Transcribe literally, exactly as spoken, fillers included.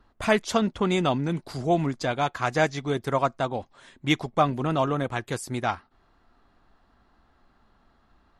팔천 톤이 넘는 구호 물자가 가자 지구에 들어갔다고 미 국방부는 언론에 밝혔습니다.